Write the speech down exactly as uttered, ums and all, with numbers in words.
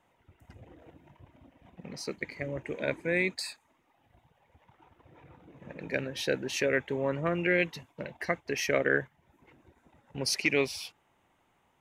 I'm gonna set the camera to f eight. I'm gonna set the shutter to one hundred. I'm gonna cut the shutter. Mosquitoes